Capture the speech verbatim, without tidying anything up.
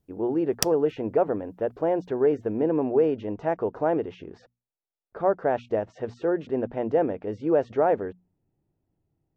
He will lead a coalition government that plans to raise the minimum wage and tackle climate issues. Car crash deaths have surged in the pandemic as U S drivers